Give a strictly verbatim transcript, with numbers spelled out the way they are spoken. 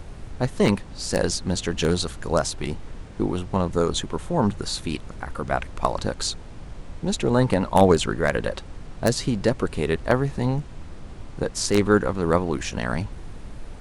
I think, says Mister Joseph Gillespie, who was one of those who performed this feat of acrobatic politics, Mister Lincoln always regretted it, as he deprecated everything that savored of the revolutionary.